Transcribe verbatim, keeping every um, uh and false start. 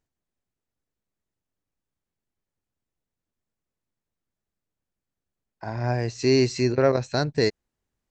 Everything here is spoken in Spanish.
Ay, sí, sí, dura bastante.